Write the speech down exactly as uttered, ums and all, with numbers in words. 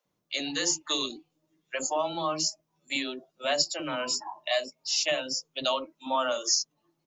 In this school, reformers viewed Westerners as shells without morals.